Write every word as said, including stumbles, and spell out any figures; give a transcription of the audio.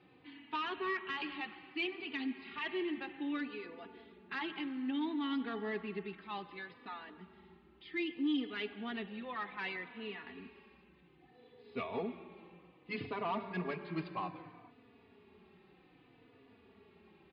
Father, I have sinned against heaven and before you. I am no longer worthy to be called your son. Treat me like one of your hired hands. So, he set off and went to his father.